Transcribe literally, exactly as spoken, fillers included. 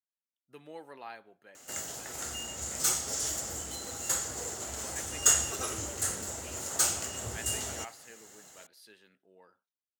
the more reliable bet. I think, I think Josh Taylor wins by decision or